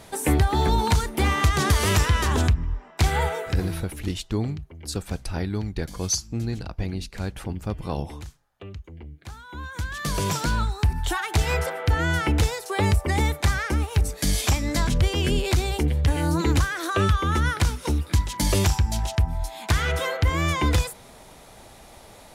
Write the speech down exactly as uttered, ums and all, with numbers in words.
Eine Verpflichtung zur Verteilung der Kosten in Abhängigkeit vom Verbrauch.